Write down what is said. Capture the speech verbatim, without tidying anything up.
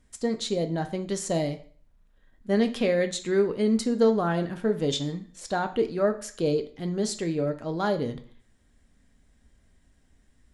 instant she had nothing to say. Then a carriage drew into the line of her vision, stopped at York's gate, and Mister York alighted.